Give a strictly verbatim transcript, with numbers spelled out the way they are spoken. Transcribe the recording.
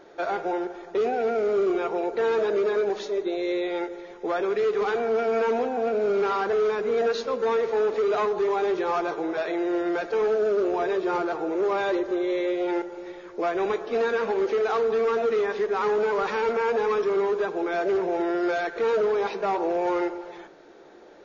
إنه كان من المفسدين ونريد أن نمن على الذين استضعفوا في الأرض ونجعلهم أئمة ونجعلهم الوارثين ونمكن لهم في الأرض ونري فرعون وهامان وجنودهما منهم ما كانوا يحذرون